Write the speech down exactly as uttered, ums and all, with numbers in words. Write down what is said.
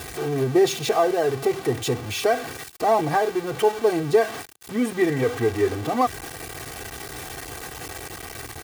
beş kişi ayrı ayrı tek tek çekmişler. Tamam mı? Her birini toplayınca yüz birim yapıyor diyelim. Tamam.